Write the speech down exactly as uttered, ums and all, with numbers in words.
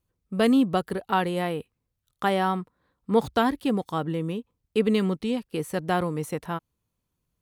بنی بکر آڑے آئے قیام مختار کے مقابلے میں ابن مطیع کے سرداروں میں سے تھا ۔